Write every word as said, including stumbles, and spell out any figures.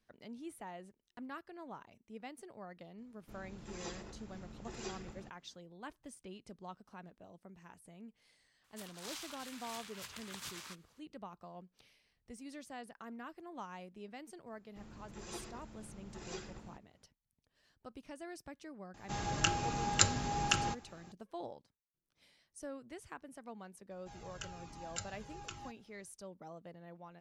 And he says, I'm not going to lie. The events in Oregon, referring here to when Republican lawmakers actually left the state to block a climate bill from passing, and then a militia got involved and it turned into a complete debacle. This user says, I'm not going to lie. The events in Oregon have caused me to stop listening to Political Climate. But because I respect your work, I'm open to return to the fold. So this happened several months ago, the Oregon ordeal, but I think the point here is still relevant and I want